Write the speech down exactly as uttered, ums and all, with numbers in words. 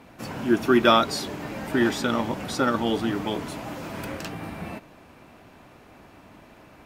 your three dots for your center, center holes of your bolts.